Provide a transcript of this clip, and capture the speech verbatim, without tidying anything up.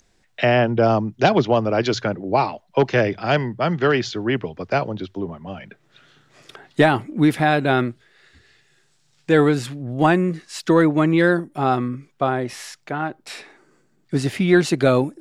And um, that was one that I just kind of, wow, okay, I'm I'm very cerebral, but that one just blew my mind. Yeah, we've had, um, there was one story one year um, by Scott, it was a few years ago,